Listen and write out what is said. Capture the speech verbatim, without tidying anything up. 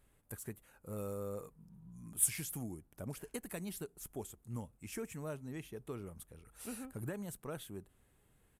так сказать, э, существует. Потому что это, конечно, способ. Но еще очень важная вещь, я тоже вам скажу. Угу. Когда меня спрашивают,